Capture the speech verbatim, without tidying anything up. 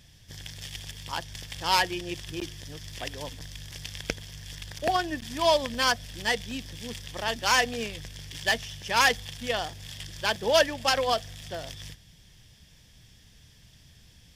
о Сталине песню споем. Он вел нас на битву с врагами за счастье, за долю бороться.